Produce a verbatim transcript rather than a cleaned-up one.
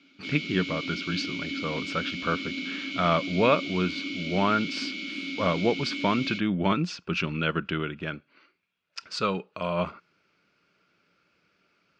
thinking about this recently, so it's actually perfect. Uh, what was once, uh, what was fun to do once, but you'll never do it again? So, uh,